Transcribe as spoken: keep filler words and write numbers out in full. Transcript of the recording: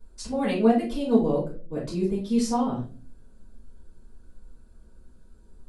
This morning, when the king awoke, what do you think he saw?